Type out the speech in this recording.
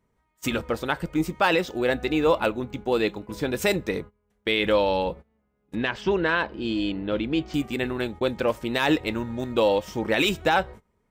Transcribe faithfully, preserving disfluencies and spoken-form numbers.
si los personajes principales hubieran tenido algún tipo de conclusión decente. Pero Nazuna y Norimichi tienen un encuentro final en un mundo surrealista,